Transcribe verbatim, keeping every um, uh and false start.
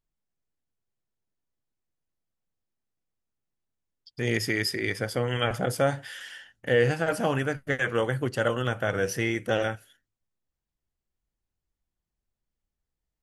Sí, sí, sí, esas son las salsas, eh, esas salsas bonitas que le provoca escuchar a uno en la tardecita.